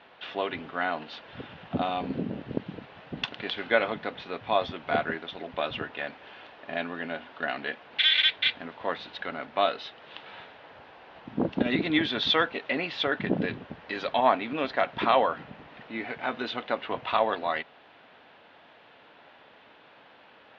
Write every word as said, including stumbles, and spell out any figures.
floating grounds. Um, okay, so we've got it hooked up to the positive battery, this little buzzer again, and we're going to ground it. And of course it's going to buzz. Now you can use a circuit, any circuit that is on, even though it's got power. You have this hooked up to a power line.